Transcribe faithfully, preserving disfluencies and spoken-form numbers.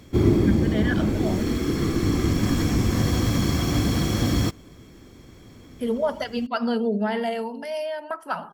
Cái đấy là Ấn Độ. Thì đúng rồi, tại vì mọi người ngủ ngoài lều mới mắc võng.